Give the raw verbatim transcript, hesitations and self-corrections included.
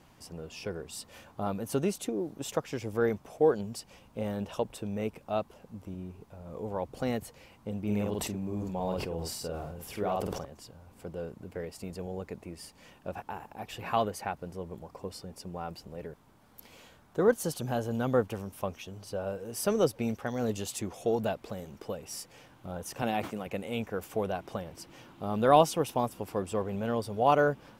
and those sugars. Um, and so these two structures are very important and help to make up the uh, overall plant and being able to move molecules uh, throughout the plant uh, for the, the various needs. And we'll look at these, of actually how this happens a little bit more closely in some labs and later. The root system has a number of different functions, uh, some of those being primarily just to hold that plant in place. Uh, it's kind of acting like an anchor for that plant. Um, they're also responsible for absorbing minerals and water,